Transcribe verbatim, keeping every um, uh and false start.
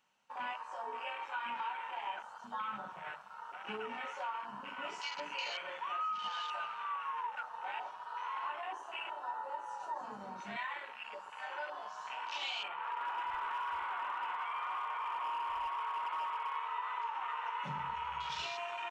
So we are trying our best to monitor. Doing the song, we wish to hear the best answer. Right? I gotta say that my best choice is now to be as subtle as she can.